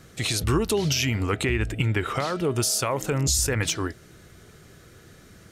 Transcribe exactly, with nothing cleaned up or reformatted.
to his brutal gym located in the heart of the Southern Cemetery.